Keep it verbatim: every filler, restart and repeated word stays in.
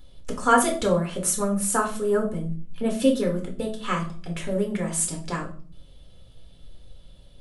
The closet door had swung softly open, and a figure with a big hat and trailing dress stepped out.